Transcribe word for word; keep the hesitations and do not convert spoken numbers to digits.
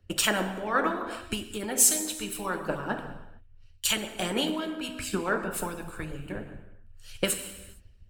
Can a mortal be innocent before God? Can anyone be pure before the Creator? If